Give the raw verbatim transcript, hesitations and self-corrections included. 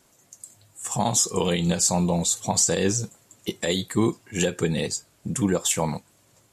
France aurait une ascendance française et Aiko japonaise, d'où leur surnom.